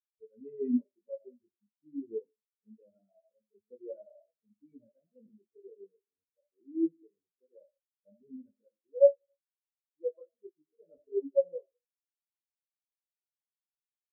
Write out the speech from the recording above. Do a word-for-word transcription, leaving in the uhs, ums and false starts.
también una ocupación de cultivo en la, en la historia argentina, también en la historia de nuestra provincia, en la historia también de nuestra ciudad. Y a partir de cultura nos preguntamos